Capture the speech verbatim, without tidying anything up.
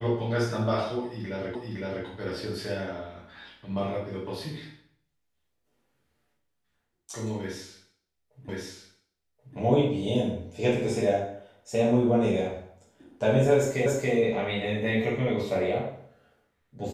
lo pongas tan bajo y la, recu- y la recuperación sea lo más rápido posible. ¿Cómo ves? Pues, Muy bien. Fíjate que sería, sería muy buena idea. También sabes que, es que a mí eh, creo que me gustaría